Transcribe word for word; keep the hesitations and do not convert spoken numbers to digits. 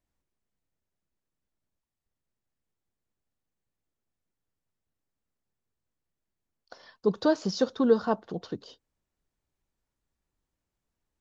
Donc toi, c'est surtout le rap, ton truc.